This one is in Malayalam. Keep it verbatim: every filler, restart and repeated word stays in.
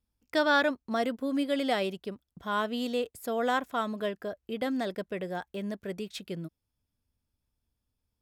മിക്കവാറും മരുഭൂമികളിലായിരിക്കും ഭാവിയിലെ സോളാർ ഫാമുകൾക്ക് ഇടം നൽകപ്പെടുക എന്ന് പ്രതീക്ഷിക്കുന്നു.